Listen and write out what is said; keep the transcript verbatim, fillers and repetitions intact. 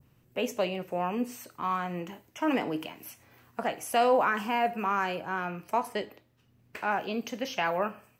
baseball uniforms on tournament weekends. Okay, so I have my um, faucet uh, into the shower.